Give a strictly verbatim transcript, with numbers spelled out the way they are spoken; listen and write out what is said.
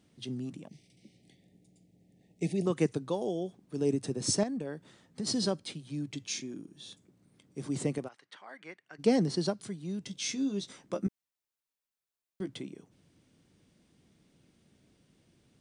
in medium. If we look at the goal related to the sender, this is up to you to choose. If we think about the target, again, this is up for you to choose, but to you.